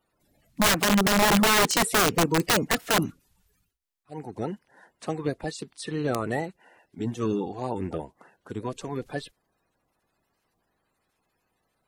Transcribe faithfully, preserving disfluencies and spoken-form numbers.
Nhà văn Vương Lan Hoa chia sẻ về bối cảnh tác phẩm. 한국은 천구백팔십칠 년에 민주화 운동 그리고 천구백팔십